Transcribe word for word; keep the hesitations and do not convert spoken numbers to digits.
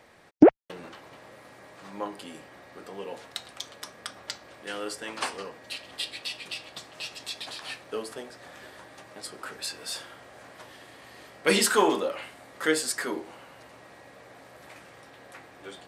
monkey with the little, you know those things, little those things. That's what Chris is. But he's cool though. Chris is cool.